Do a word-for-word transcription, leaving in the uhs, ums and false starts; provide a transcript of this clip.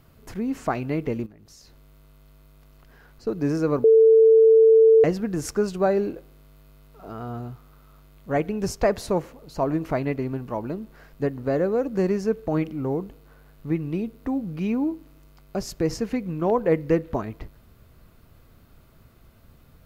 three finite elements. So this is our, as we discussed while uh, writing the steps of solving finite element problem, that wherever there is a point load, we need to give a specific node at that point.